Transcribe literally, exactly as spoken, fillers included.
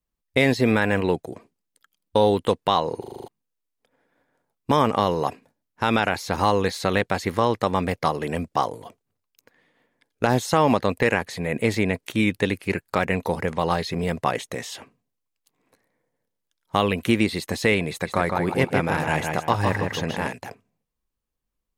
Ensimmäinen luku. Outo pallo. Maan alla, hämärässä hallissa lepäsi valtava metallinen pallo. Lähes saumaton teräksinen esine kiilteli kirkkaiden kohdevalaisimien paisteessa. Hallin kivisistä seinistä kaikui epämääräistä aherruksen ääntä.